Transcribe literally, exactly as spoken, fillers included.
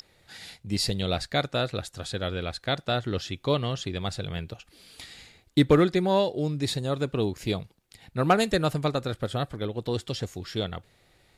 Diseño las cartas, las traseras de las cartas, los iconos y demás elementos. Y por último, un diseñador de producción. Normalmente no hacen falta tres personas porque luego todo esto se fusiona.